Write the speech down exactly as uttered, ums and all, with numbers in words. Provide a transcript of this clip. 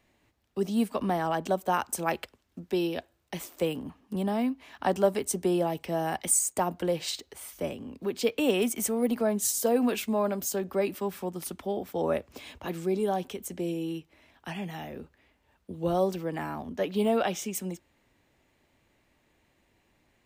with You've Got Mail, I'd love that to like be a thing, you know? I'd love it to be like a established thing, which it is. It's already growing so much more, and I'm so grateful for all the support for it. But I'd really like it to be, I don't know, world renowned. Like, you know, I see some of these